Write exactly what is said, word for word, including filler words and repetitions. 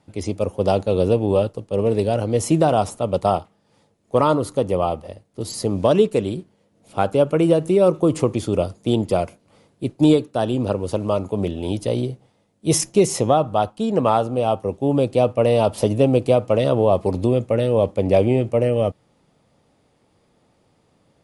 किसी पर खुदा का गज़ब हुआ तो परवरदिगार हमें सीधा रास्ता बता, कुरान उसका जवाब है। तो सिम्बॉलिकली फातिहा पढ़ी जाती है और कोई छोटी सूरा तीन चार, इतनी एक तालीम हर मुसलमान को मिलनी ही चाहिए। इसके सिवा बाकी नमाज में आप रुकू में क्या पढ़ें, आप सजदे में क्या पढ़ें, वो आप उर्दू में पढ़ें, वो आप पंजाबी में पढ़ें, वो आप